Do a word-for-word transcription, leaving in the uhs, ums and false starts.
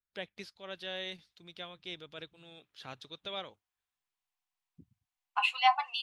Practice করা যায়? তুমি কি আমাকে এই ব্যাপারে কোনো সাহায্য করতে পারো? আসলে আমার